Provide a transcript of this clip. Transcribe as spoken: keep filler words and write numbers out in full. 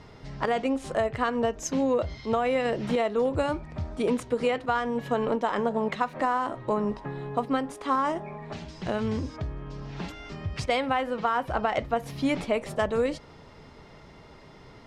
Allerdings äh, kamen dazu neue Dialoge, die inspiriert waren von unter anderem Kafka und Hofmannsthal. Ähm, stellenweise war es aber etwas viel Text dadurch.